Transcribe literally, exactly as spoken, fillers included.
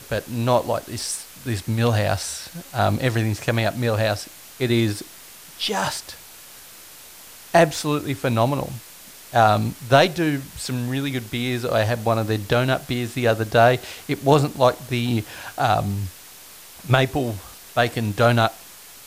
but not like this this Millhouse. Um, everything's coming up Millhouse. It is just absolutely phenomenal. Um, they do some really good beers. I had one of their donut beers the other day. It wasn't like the um, maple bacon donut